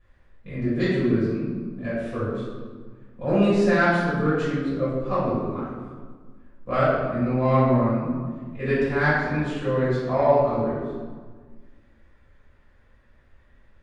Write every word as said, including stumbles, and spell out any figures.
Individualism, at first, only saps the virtues of public life, but in the long run, it attacks and destroys all others.